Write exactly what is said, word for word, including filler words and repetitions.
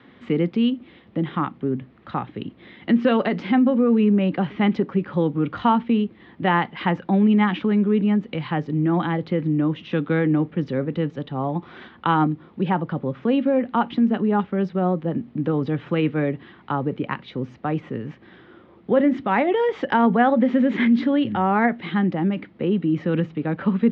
acidity than hot brewed coffee. And so at Tempo Brew, we make authentically cold brewed coffee that has only natural ingredients. It has no additives, no sugar, no preservatives at all. Um, we have a couple of flavored options that we offer as well. Then those are flavored uh, with the actual spices. What inspired us? Uh, well, this is essentially our pandemic baby, so to speak, our COVID